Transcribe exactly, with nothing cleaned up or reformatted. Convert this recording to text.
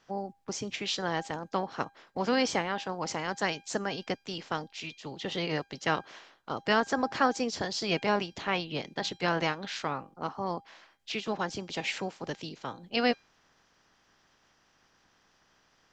我不幸去世了还是怎样都好，我都会想要说，我想要在这么一个地方居住，就是一个比较呃不要这么靠近城市，也不要离太远，但是比较凉爽，然后居住环境比较舒服的地方，因为